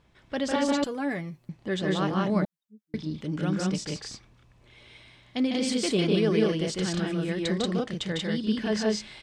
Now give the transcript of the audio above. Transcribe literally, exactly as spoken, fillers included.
But as but I was to learn, there's, there's a lot, lot more turkey than drumsticks. drumsticks. And it, and is fitting, really, really, at this time of year to look at turkey because